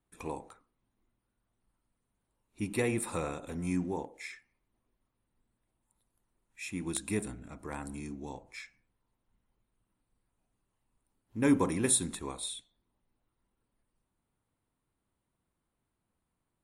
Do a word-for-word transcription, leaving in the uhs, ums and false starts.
clock. He gave her a new watch. She was given a brand new watch. Nobody listened to us.